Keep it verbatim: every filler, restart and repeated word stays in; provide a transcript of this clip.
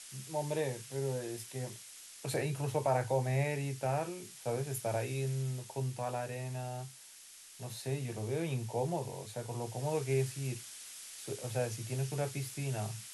Hombre, pero es que, o sea, incluso para comer y tal, ¿sabes? Estar ahí en- junto a la arena, no sé, yo lo veo incómodo, o sea, con lo cómodo que es ir, su- o sea, si tienes una piscina.